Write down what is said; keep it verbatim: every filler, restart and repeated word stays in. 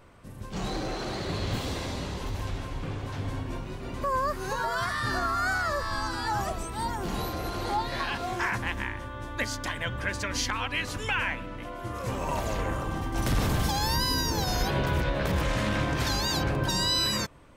This Dino Crystal Shard is mine!